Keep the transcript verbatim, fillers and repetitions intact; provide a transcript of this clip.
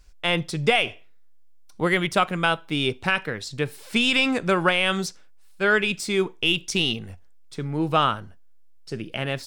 And today, we're going to be talking about the Packers defeating the Rams thirty-two eighteen to move on to the N F